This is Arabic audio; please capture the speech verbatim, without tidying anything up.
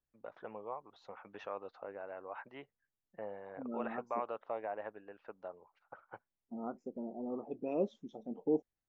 بأفلام الرعب، بس ما بحبش أقعد أتفرج عليها لوحدي. أه ولا انا أحب عكسك. أقعد أتفرج عليها بالليل في الضلمة. انا عكسك، انا انا ما بحبهاش مش عشان خوف